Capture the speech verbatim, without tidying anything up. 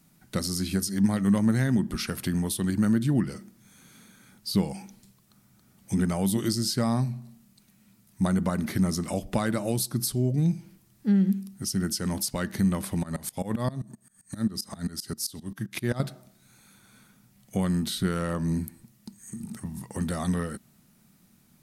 Dass sie sich jetzt eben halt nur noch mit Helmut beschäftigen muss und nicht mehr mit Jule. So. Und genauso ist es ja, meine beiden Kinder sind auch beide ausgezogen. Mhm. Es sind jetzt ja noch zwei Kinder von meiner Frau da. Das eine ist jetzt zurückgekehrt. Und, ähm, und der andere